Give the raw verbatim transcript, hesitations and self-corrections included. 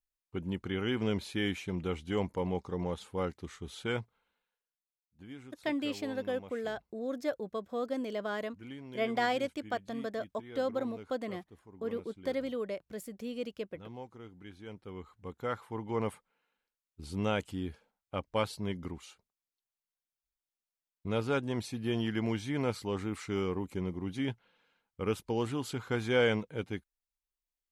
Под непрерывным сеющим дождем по мокрому асфальту шоссе കണ്ടീഷണറുകൾക്കുള്ള ഊർജ ഉപഭോഗ നിലവാരം രണ്ടായിരത്തി പത്തൊൻപത് ഒക്ടോബർ മുപ്പതിന് ഒരു ഉത്തരവിലൂടെ പ്രസിദ്ധീകരിക്കപ്പെട്ടു. На заднем сиденье лимузина, сложивший руки на груди, расположился хозяин этой